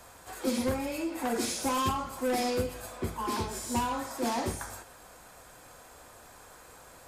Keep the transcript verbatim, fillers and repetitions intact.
is wearing her dark gray uh, blouse dress.